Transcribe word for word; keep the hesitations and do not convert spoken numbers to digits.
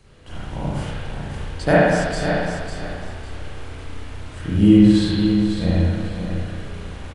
Text, text, text. For years, years, and